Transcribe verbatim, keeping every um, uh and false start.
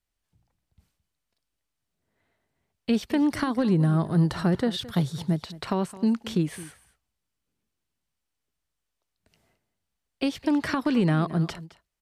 Ich bin Carolina und heute spreche ich mit Thorsten Kies. Ich bin Carolina und